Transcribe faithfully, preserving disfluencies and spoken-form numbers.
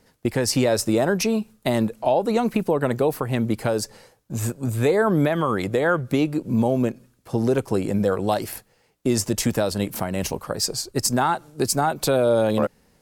because he has the energy, and all the young people are going to go for him because th- their memory, their big moment politically in their life is the two thousand eight financial crisis. It's not, it's not, uh, you know, right.